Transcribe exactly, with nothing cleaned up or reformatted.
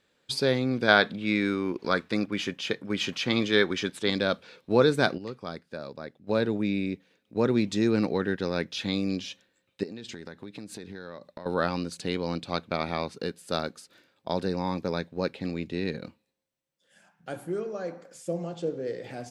Saying that you like think we should ch- we should change it, we should stand up. What does that look like though? Like what do we what do we do in order to like change the industry? Like we can sit here a- around this table and talk about how it sucks all day long, but like what can we do? I feel like so much of it has